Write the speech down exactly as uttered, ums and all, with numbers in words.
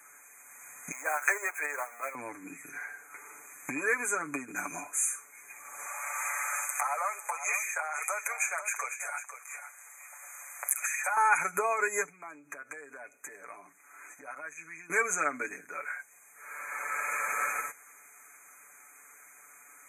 یقه پیغمبر ما رو میگیره، نمیذارم به این نماز. الان با یه شهردار جوشم چیکار کرد؟ شهردار یه منطقه در تهران یقهش بگیره، نمیذارم بده داره.